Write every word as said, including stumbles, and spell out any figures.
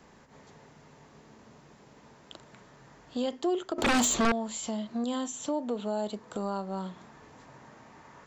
я только проснулся не особо варит голова